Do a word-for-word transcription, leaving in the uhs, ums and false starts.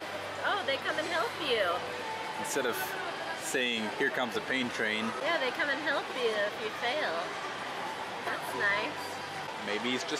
Oh, they come and help you. Instead of saying, here comes the pain train. Yeah, they come and help you if you fail. That's nice. Maybe he's just